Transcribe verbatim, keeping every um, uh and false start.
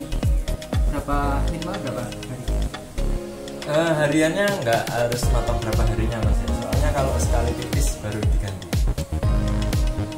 Berapa minimal berapa hari? Uh, hariannya nggak harus matok berapa harinya mas, soalnya kalau sekali pipis baru diganti.